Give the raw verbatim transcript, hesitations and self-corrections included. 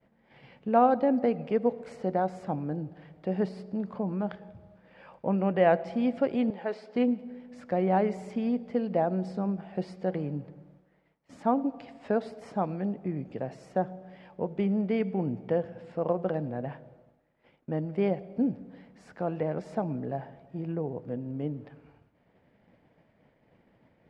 La dem begge vokse der sammen til høsten kommer. Og når det er tid for innhøsting, skal jeg si til dem som høster inn: sank først sammen ugresset, og bind det i bunter for å brenne det. Men hveten skal dere samle i låven min.